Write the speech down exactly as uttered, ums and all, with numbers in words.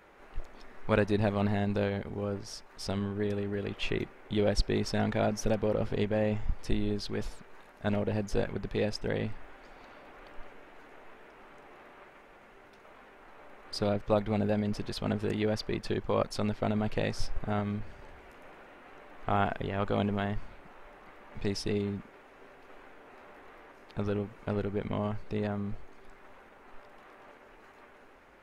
What I did have on hand though was some really really cheap U S B sound cards that I bought off eBay to use with an older headset with the P S three. So I've plugged one of them into just one of the U S B two ports on the front of my case. Um, uh, yeah, I'll go into my P C a little a little bit more. The um